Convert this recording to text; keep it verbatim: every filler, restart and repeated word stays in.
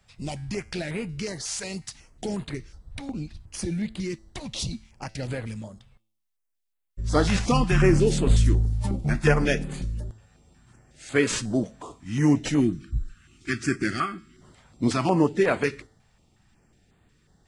n'a déclaré guerre sainte contre tout celui qui est Tutsi à travers le monde. S'agissant des réseaux sociaux, Internet, Facebook, YouTube, et cetera, nous avons noté avec